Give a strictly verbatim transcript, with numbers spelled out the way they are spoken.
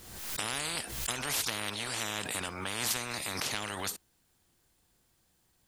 I understand you had an amazing encounter with